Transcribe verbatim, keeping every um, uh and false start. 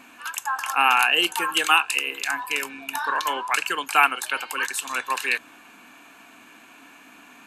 a Eric Ndiema, e anche un crono parecchio lontano rispetto a quelle che sono le proprie